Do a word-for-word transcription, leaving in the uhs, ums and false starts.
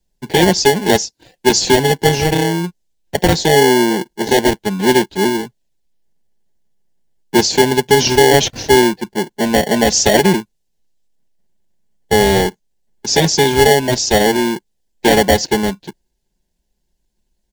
Incrível, sim. Esse, esse filme depois gerou... Aparece o, o Robert De Niro e tudo. Esse filme depois gerou, acho que foi tipo uma, uma série. Uh, sim, sim, gerou uma série que era basicamente